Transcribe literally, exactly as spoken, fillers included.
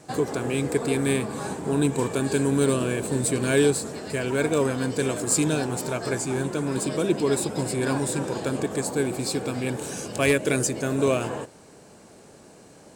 También que tiene un importante número de funcionarios que alberga obviamente la oficina de nuestra presidenta municipal, y por eso consideramos importante que este edificio también vaya transitando a